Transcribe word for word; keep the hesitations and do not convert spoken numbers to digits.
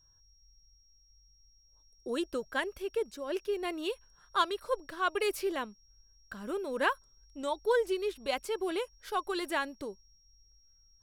ওই দোকান থেকে জল কেনা নিয়ে আমি খুব ঘাবড়েছিলাম কারণ ওরা নকল জিনিস বেচে বলে সকলে জানত।